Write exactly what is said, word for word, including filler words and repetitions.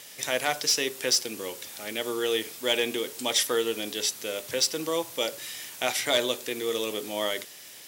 I'd have to say piston broke. I never really read into it much further than just uh, piston broke, but after I looked into it a little bit more, I